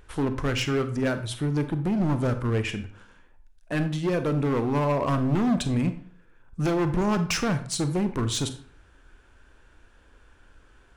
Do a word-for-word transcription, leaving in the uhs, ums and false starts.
full pressure of the atmosphere, there could be no evaporation. And yet, under a law unknown to me, there were broad tracts of vapor systems.